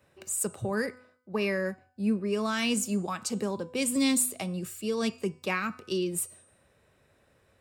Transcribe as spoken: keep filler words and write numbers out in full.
support where you realize you want to build a business and you feel like the gap is